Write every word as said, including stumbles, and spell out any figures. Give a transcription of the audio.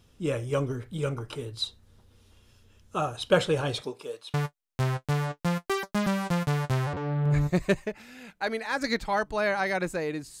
Yeah, younger younger kids, uh, especially high school kids. I mean, as a guitar player, I got to say it is